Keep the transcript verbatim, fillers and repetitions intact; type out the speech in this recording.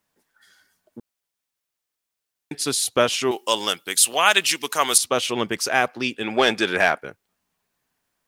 To Special Olympics. Why did you become a Special Olympics athlete and when did it happen?